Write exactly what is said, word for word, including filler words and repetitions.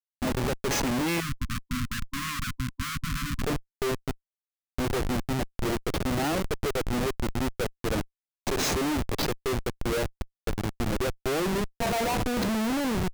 trabalhar com os meninos